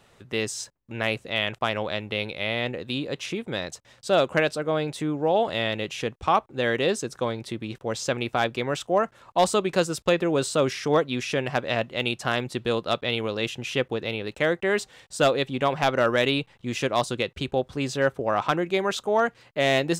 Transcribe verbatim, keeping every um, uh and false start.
this ninth and final ending and the achievement. So credits are going to roll and it should pop. There it is. It's going to be for seventy-five gamer score. Also, because this playthrough was so short, you shouldn't have had any time to build up any relationship with any of the characters. So if you don't have it already, you should also get People Pleaser for one hundred gamer score. And this